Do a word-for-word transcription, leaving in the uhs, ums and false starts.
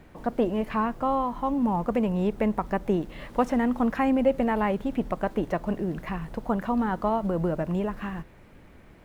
ปกติไงคะก็ห้องหมอก็เป็นอย่างนี้เป็นปกติเพราะฉะนั้นคนไข้ไม่ได้เป็นอะไรที่ผิดปกติจากคนอื่นค่ะทุกคนเข้ามาก็เบื่อเบื่อแบบนี้ละค่ะ